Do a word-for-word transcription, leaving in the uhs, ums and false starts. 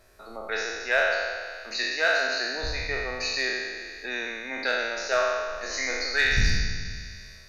uma peça de teatro, vamos ter teatro, vamos ter música, vamos ter uh, muita animação, acima de tudo é isso.